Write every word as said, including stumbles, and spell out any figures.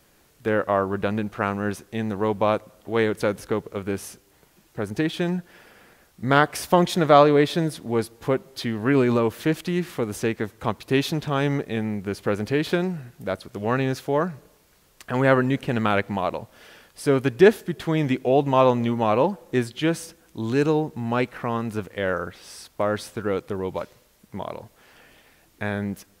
There are redundant parameters in the robot way outside the scope of this presentation. Max function evaluations was put to really low fifty for the sake of computation time in this presentation. That's what the warning is for. And we have our new kinematic model. So the diff between the old model and new model is just little microns of error sparse throughout the robot model. And